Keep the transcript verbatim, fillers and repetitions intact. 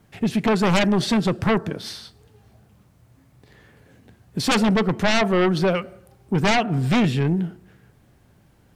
It's because they have no sense of purpose. It says in the book of Proverbs that without vision,